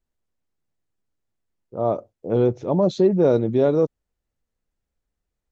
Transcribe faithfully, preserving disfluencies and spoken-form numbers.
Ya evet, ama şey de hani bir yerde